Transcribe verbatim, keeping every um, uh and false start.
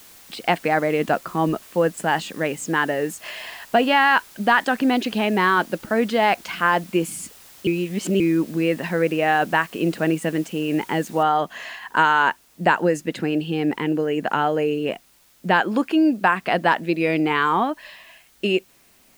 fbiradio.com forward slash race matters. But yeah, that documentary came out. The project had this interview with Heredia back in twenty seventeen as well. Uh, that was between him and Waleed Aly. That looking back at that video now, it